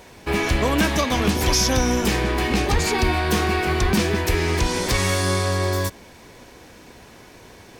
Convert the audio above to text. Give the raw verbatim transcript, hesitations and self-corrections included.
En attendant le prochain. Le prochain.